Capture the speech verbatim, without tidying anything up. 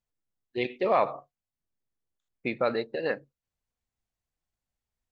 देखते हो आप? फीफा देखते थे?